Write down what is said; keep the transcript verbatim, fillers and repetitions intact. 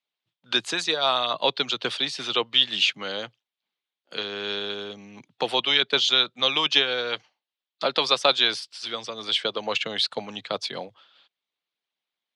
decyzja o tym, że te freezy zrobiliśmy, yy, powoduje też, że no ludzie, ale to w zasadzie jest związane ze świadomością i z komunikacją.